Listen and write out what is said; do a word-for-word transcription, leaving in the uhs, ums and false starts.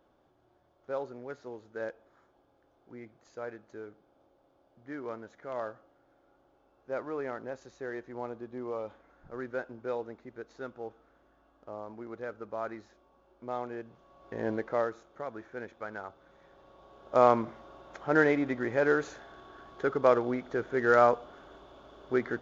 bells and whistles that we decided to do on this car that really aren't necessary if you wanted to do a, a revent and build and keep it simple. Um, we would have the bodies mounted and the car's probably finished by now. Um, one hundred eighty degree headers took about a week to figure out, week or